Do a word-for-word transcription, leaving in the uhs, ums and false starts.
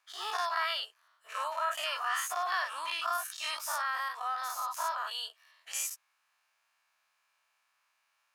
किनभने रोबोटले वास्तवमा रुबिकस क्युब समाधान गर्न सक्छ भनी